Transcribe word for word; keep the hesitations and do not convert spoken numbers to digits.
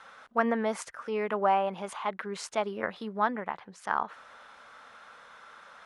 When the mist cleared away and his head grew steadier, he wondered at himself.